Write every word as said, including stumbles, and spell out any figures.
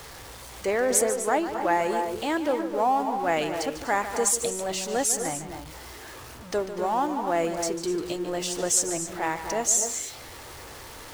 There is a right way and a wrong way to practice English listening. The wrong way to do English listening practice